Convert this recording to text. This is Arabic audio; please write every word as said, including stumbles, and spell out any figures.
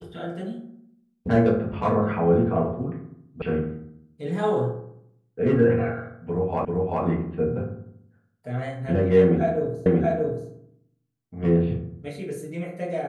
سؤال تاني. حاجة بتتحرك حواليك على طول مش شايف. الهوا. ايه ده؟ برافو ع- برافو عليك تصدق. تمام، لا هديك جامد. سؤال لغز، جامد. سؤال لغز. ماشي. ماشي، بس دي محتاجة